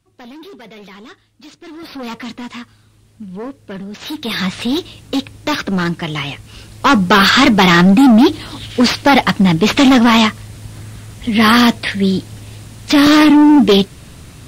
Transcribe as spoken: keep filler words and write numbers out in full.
पलंग ही बदल डाला जिस पर वो सोया करता था। वो पड़ोसी के यहाँ से एक तख्त मांग कर लाया और बाहर बरामदे में उस पर अपना बिस्तर लगवाया। रात हुई, चारों बेटे